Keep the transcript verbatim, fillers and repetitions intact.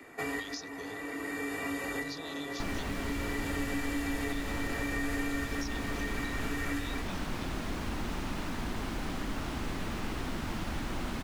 basically. There's a lot of